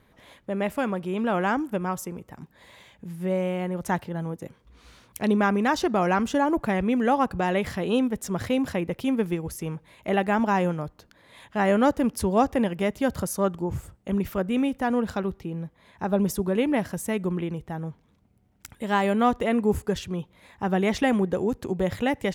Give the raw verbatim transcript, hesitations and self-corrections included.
ומאיפה הם מגיעים לעולם ומה עושים איתם. ואני רוצה להכיר לנו את זה. אני מאמינה שבעולם שלנו קיימים לא רק בעלי חיים וצמחים, חיידקים ווירוסים, אלא גם רעיונות. רעיונות הם צורות אנרגטיות חסרות גוף. הם נפרדים מאיתנו לחלוטין, אבל מסוגלים ליחסי גומלין איתנו. לרעיונות אין גוף גשמי, אבל יש להם מודעות ובהחלט יש